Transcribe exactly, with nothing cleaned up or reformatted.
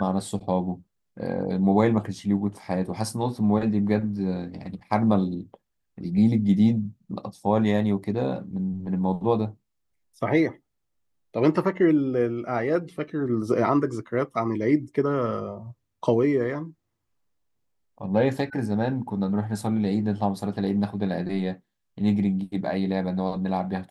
مع ناس صحابه. آه، الموبايل ما كانش ليه وجود في حياته. حاسس ان نقطة الموبايل دي بجد آه، يعني حارمة ال- الجيل الجديد، الأطفال يعني وكده، من من الموضوع ده. صحيح. طب انت فاكر ال- الاعياد؟ فاكر الز- عندك ذكريات عن العيد كده قوية يعني؟ والله فاكر زمان كنا نروح نصلي العيد، نطلع من صلاة العيد ناخد العيدية، نجري نجيب أي لعبة نقعد نلعب بيها